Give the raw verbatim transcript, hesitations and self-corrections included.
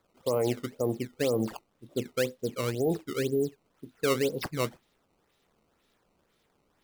trying to come to terms with the fact that I won't be able to travel as much.